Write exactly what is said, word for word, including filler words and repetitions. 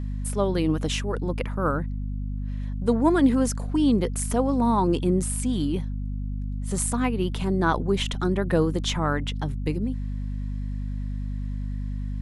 slowly and with a short look at her. The woman who has queened so long in C. Society cannot wish to undergo the charge of bigamy.